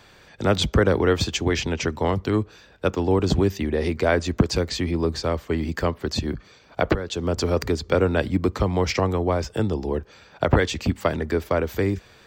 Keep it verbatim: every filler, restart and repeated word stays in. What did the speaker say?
And I just pray that whatever situation that you're going through, that the Lord is with you, that he guides you, protects you, he looks out for you, he comforts you. I pray that your mental health gets better and that you become more strong and wise in the Lord. I pray that you keep fighting a good fight of faith.